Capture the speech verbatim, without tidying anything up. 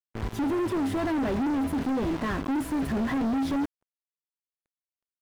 其中就说到了，因为自己脸大，公司曾派医生